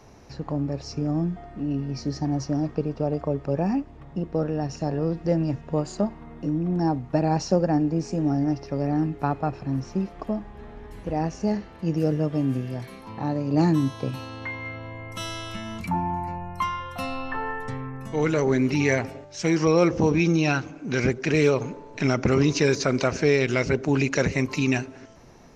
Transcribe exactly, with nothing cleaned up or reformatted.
su conversión y su sanación espiritual y corporal, y por la salud de mi esposo. Y un abrazo grandísimo a nuestro gran Papa Francisco. Gracias y Dios los bendiga. Adelante. Hola, buen día. Soy Rodolfo Viña de Recreo, en la provincia de Santa Fe, en la República Argentina.